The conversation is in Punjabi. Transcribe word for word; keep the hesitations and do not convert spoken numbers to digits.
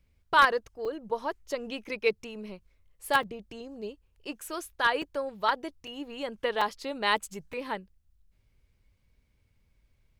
ਭਾਰਤ ਕੋਲ ਬਹੁਤ ਚੰਗੀ ਕ੍ਰਿਕਟ ਟੀਮ ਹੈ। ਸਾਡੀ ਟੀਮ ਨੇ ਇੱਕ ਸੌ ਸਤਾਈ ਤੋਂ ਵੱਧ ਟੀਵੀ ਅੰਤਰਰਾਸ਼ਟਰੀ ਮੈਚ ਜਿੱਤੇ ਹਨ।